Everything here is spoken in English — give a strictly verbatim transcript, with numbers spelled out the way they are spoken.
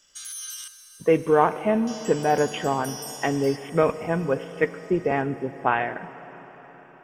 They brought him to Metatron, and they smote him with sixty bands of fire.